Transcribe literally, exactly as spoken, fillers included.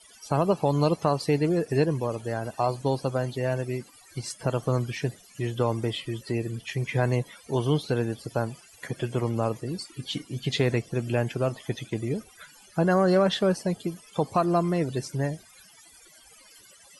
Sana da fonları tavsiye edebilir, ederim bu arada yani. Az da olsa bence yani bir hisse tarafını düşün. yüzde on beş, yüzde yirmi. Çünkü hani uzun süredir zaten kötü durumlardayız. İki, iki çeyrekleri bilançolar da kötü geliyor. Hani ama yavaş yavaş sanki toparlanma evresine